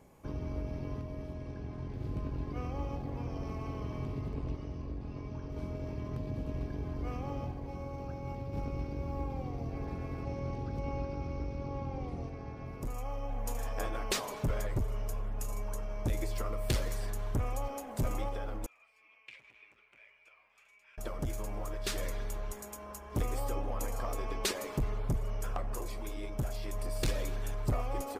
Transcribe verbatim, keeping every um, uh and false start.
Call it a day. Approach me, ain't got shit to say. Talking to